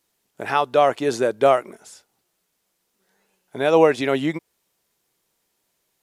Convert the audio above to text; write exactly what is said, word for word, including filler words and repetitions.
And how dark is that darkness? In other words, you know, you can